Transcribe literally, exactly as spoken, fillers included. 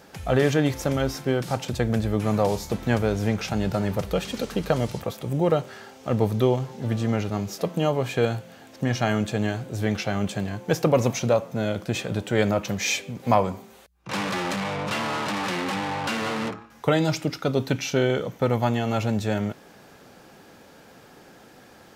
Ale jeżeli chcemy sobie patrzeć, jak będzie wyglądało stopniowe zwiększanie danej wartości, to klikamy po prostu w górę albo w dół i widzimy, że tam stopniowo się zmniejszają cienie, zwiększają cienie. Jest to bardzo przydatne, gdy się edytuje na czymś małym. Kolejna sztuczka dotyczy operowania narzędziem